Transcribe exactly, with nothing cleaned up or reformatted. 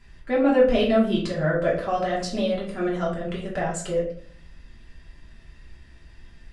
Grandmother paid no heed to her, but called Antonia to come and help empty the basket.